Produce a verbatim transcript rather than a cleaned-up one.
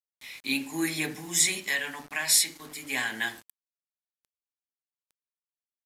in cui gli abusi erano prassi quotidiana.